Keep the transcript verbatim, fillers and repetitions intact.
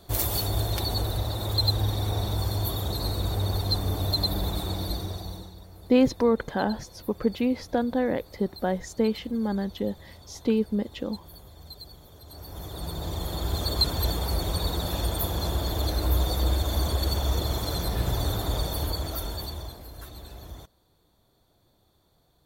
These broadcasts were produced and directed by station manager Steve Mitchell.